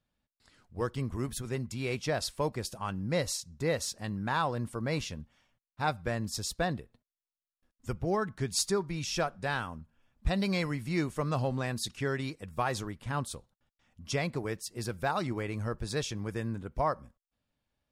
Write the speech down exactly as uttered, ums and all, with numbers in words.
Working groups within D H S focused on mis, dis, and malinformation have been suspended. The board could still be shut down pending a review from the Homeland Security Advisory Council. Jankowicz is evaluating her position within the department.